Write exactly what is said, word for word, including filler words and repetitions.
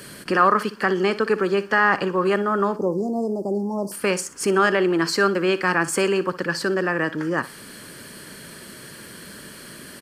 que el ahorro fiscal neto que proyecta el gobierno no proviene del mecanismo del F E S, sino de la eliminación de becas, aranceles y postergación de la gratuidad.